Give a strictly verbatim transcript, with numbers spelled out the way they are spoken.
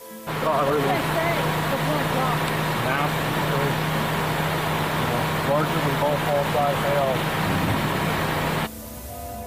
God, what is it? Massive, larger than golf ball size hail.